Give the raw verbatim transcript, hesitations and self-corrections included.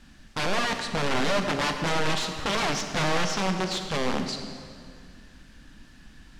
I will explain you about my recipes and listen to the stories.